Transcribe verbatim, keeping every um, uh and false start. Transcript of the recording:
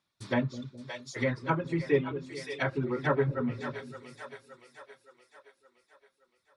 bench against Coventry City after recovering from injury.